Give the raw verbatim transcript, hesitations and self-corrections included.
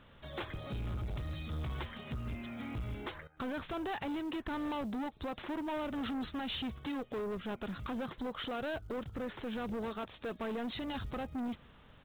Қазақстанда әлемге танымал блог платформалардың жұмысына шектеу қойылып жатыр. Қазақ блогшылары WordPress-ті жабуға қатысты Байланыс және ақпарат министрлігі